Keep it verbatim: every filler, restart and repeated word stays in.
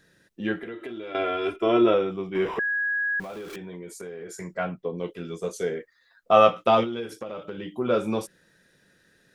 Yo creo que la, todos los videojuegos de Mario tienen ese, ese encanto, ¿no? Que los hace adaptables para películas. No